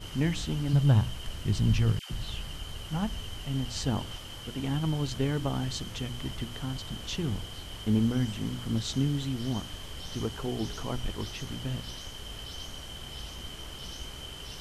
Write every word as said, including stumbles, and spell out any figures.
Nursing in the left is injurious, not in itself, but the animal is thereby subjected to constant chills in emerging from a snoozy warmth to a cold carpet or chilly bed.